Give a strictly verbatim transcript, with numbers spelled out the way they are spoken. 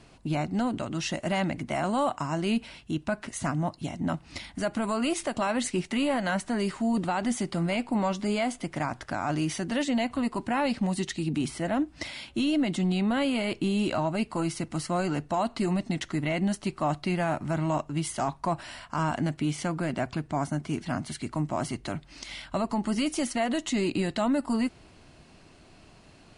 Jedno, doduše remek delo, ali ipak samo jedno. Zapravo lista klavirskih trija nastalih u dvadesetom veku možda jeste kratka, ali sadrži nekoliko pravih muzičkih bisera i među njima je i ovaj koji se po svojoj lepoti i umetničkoj vrednosti kotira vrlo visoko, a napisao ga je dakle poznati francuski kompozitor. Ova kompozicija svedoči i o tome koliko